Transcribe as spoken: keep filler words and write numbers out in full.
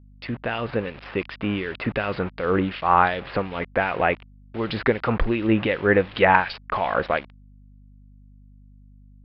two thousand sixty or two thousand thirty-five, something like that. Like, we're just going to completely get rid of gas cars. Like,